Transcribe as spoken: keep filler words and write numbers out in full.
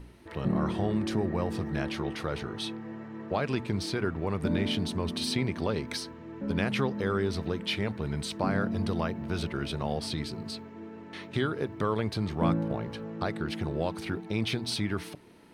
are home to a wealth of natural treasures. Widely considered one of the nation's most scenic lakes, the natural areas of Lake Champlain inspire and delight visitors in all seasons. Here at Burlington's Rock Point, hikers can walk through ancient cedar